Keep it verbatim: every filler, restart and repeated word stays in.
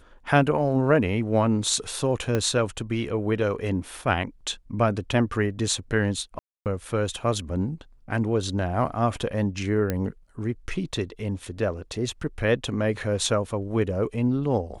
had already once thought herself to be a widow in fact by the temporary disappearance of her first husband, and was now, after enduring repeated infidelities, prepared to make herself a widow in law.